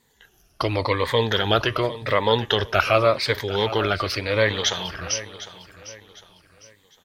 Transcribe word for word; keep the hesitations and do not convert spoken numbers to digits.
Como colofón dramático, Ramón Tortajada se fugó con la cocinera y los ahorros.